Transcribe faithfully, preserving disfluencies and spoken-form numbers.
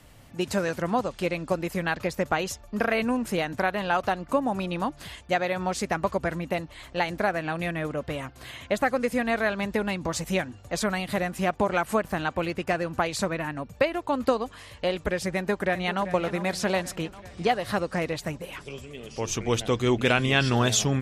Dicho de otro modo, quieren condicionar que este país renuncie a entrar en la OTAN como mínimo. Ya veremos si tampoco permiten la entrada en la Unión Europea. Esta condición es realmente una imposición. Es una injerencia por la fuerza en la política de un país soberano. Pero con todo, el presidente ucraniano Volodymyr Zelensky ya ha dejado caer esta idea. Por supuesto que Ucrania no es un